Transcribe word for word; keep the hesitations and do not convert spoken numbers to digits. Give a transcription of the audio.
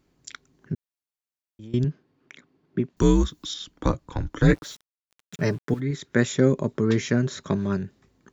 in People's Park Complex and Police Special Operations Command.